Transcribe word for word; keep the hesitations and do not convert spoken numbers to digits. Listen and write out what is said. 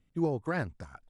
You all grant that.